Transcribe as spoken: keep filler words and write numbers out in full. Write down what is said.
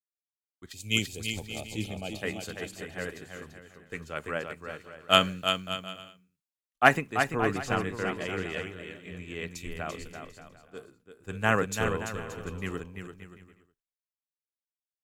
which is new to this podcast. Usually my takes are just inherited from things I've read. Um, um, um, I think this I think probably sounded very alien in the year two thousand. The, the, the narrator of the Niru.